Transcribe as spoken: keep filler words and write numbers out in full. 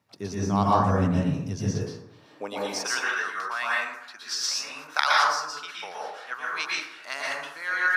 is not very many, is it? When you consider that you're playing to the same thousands of people every week, and very